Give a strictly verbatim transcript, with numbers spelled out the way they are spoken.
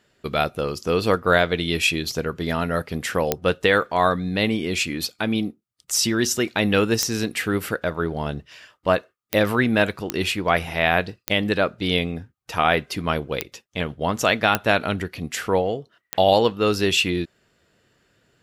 about those. Those are gravity issues that are beyond our control, but there are many issues. I mean, seriously, I know this isn't true for everyone, but every medical issue I had ended up being tied to my weight. And once I got that under control, all of those issues